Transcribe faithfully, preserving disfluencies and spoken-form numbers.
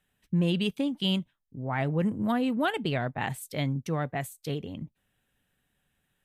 maybe thinking, why wouldn't we want to be our best and do our best dating?